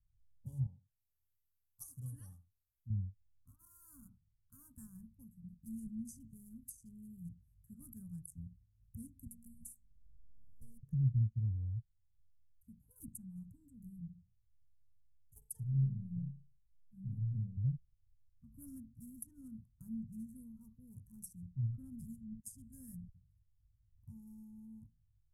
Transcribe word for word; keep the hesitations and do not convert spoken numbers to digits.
어, 들어봐. 음. 아, 아, 나 알 것 같은데. 이 음식에 혹시 그거 들어가지? 베이크 드리스. 베이크드 빈스가 뭐야? 그 콩 있잖아, 통조림. 케첩이 들어가는. 아니야? 모르겠는데? 아, 그러면 이 질문 안 유효하고 다시. 어. 그러면 이 음식은 어